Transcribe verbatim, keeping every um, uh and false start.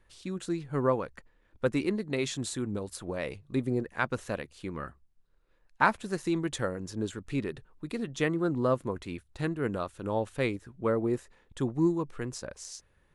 hugely heroic, but the indignation soon melts away, leaving an apathetic humor. After the theme returns and is repeated, we get a genuine love motif, tender enough in all faith wherewith to woo a princess.